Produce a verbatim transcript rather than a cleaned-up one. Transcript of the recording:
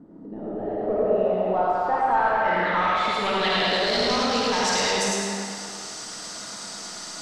know that Courtney, while stressed out and how she's one of my